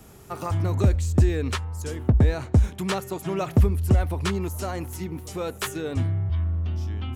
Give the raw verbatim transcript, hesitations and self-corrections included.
Hat ne Rückstehen. Ja, du machst aus null acht fünfzehn einfach minus eins sieben vierzehn.